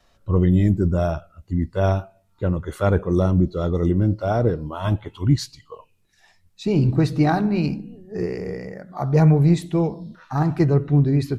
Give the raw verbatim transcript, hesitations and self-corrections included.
proveniente da attività che hanno a che fare con l'ambito agroalimentare, ma anche turistico. Sì, in questi anni eh, abbiamo visto anche dal punto di vista